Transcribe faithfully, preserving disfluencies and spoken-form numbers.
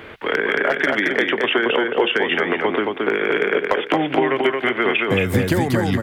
ακριβή, έτσι όπως έγινε. Οπότε από αυτού μπορώ να το επιβεβαιώσω. Δικαιούμαι.